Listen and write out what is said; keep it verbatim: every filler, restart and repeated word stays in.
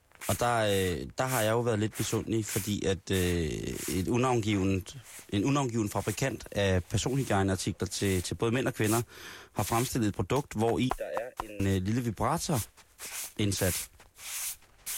Og der, øh, der har jeg jo været lidt besundelig, fordi at øh, et unavngivet, en unavngiven fabrikant af personhygiejneartikler til, til både mænd og kvinder har fremstillet et produkt, hvor i der er en øh, lille vibrator indsat.